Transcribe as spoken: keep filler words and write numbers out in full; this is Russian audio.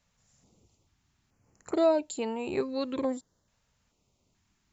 кракен и его друзья